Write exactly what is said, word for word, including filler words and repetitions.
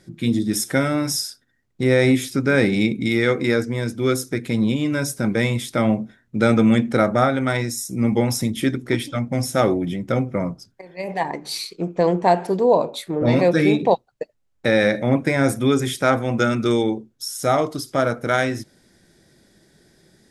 um pouquinho de descanso, e é isso daí. E eu e as minhas duas pequeninas também estão dando muito trabalho, mas no bom sentido, porque estão com saúde. Então, pronto. É verdade. Então tá tudo ótimo, né? É o que Ontem, importa. é, ontem as duas estavam dando saltos para trás